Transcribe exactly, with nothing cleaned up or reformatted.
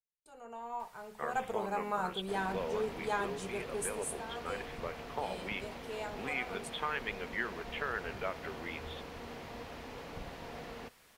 Non ho ancora programmato viaggi, viaggi per quest'estate eh, perché ancora non